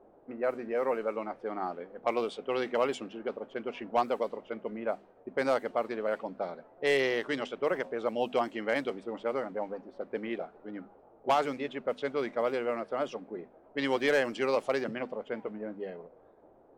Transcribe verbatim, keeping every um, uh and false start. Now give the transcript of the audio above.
miliardi di euro a livello nazionale, e parlo del settore dei cavalli, sono circa trecentocinquanta quattrocento mila, dipende da che parte li vai a contare, e quindi è un settore che pesa molto anche in Veneto, visto e considerato che ne abbiamo ventisettemila, quindi quasi un dieci per cento dei cavalli a livello nazionale sono qui, quindi vuol dire un giro d'affari di almeno trecento milioni di euro.